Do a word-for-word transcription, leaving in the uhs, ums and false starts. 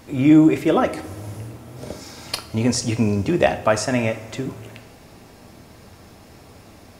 you if you like. And you can, you can do that by sending it to